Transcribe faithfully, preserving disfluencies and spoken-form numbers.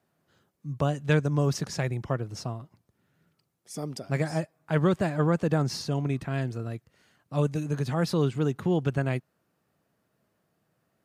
but they're the most exciting part of the song. Sometimes. Like I, I wrote that I wrote that down so many times. And like, oh, the, the guitar solo is really cool, but then I